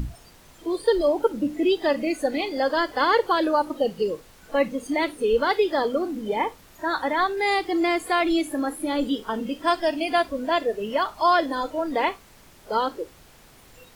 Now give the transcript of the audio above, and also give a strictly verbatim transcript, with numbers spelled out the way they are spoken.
तुस लोक बिक्री करदे समय लगातार फालो अप करदे हो, पर जिसलै सेवा दी गल्ल होंदी ऐ तां अरामै कन्नै साढ़ियें समस्याएं गी अनदिक्खा करने दा तुं'दा रवैया हौलनाक होंदा ऐ। गाह्क